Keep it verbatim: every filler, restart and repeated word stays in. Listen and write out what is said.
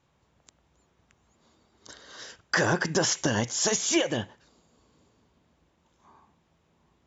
как достать соседа